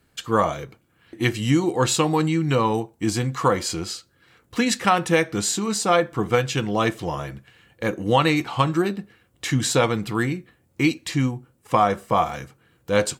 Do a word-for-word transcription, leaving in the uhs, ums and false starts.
Scribe. If you or someone you know is in crisis, please contact the Suicide Prevention Lifeline at one eight hundred two seven three eight two five five. That's